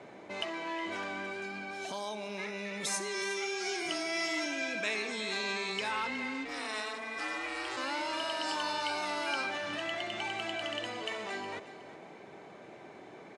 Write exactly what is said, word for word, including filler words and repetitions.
红丝美人